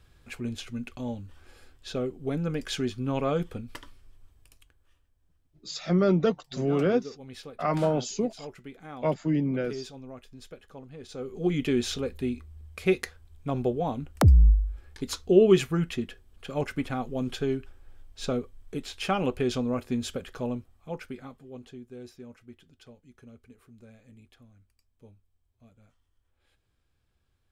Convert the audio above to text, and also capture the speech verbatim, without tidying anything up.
actual instrument on. So when the mixer is not open, when we select the pad, it's Ultra Beat Out appears on the right of the inspector column here. So all you do is select the kick number one. It's always routed to Ultra Beat Out one two, so its channel appears on the right of the inspector column. Ultra Beat Output one two, there's the Ultra Beat at the top. You can open it from there any time. Boom, like that.